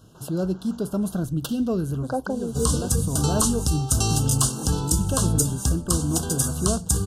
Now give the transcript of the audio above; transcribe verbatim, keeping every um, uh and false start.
ciudad de Quito. Estamos transmitiendo desde los estudios de Claxo Radio, ubicados en el centro norte de la ciudad.